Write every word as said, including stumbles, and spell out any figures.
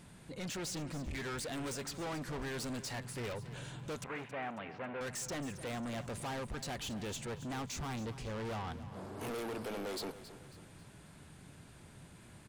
interest in computers and was exploring careers in the tech field. The three families and their extended family at the Fire Protection District now trying to carry on. It would have been amazing.